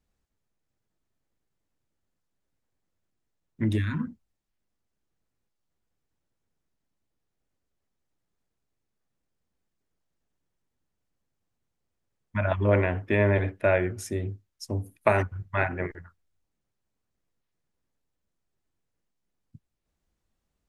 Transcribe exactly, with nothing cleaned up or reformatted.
Ya. Maradona, tienen el estadio, sí. Son fans más de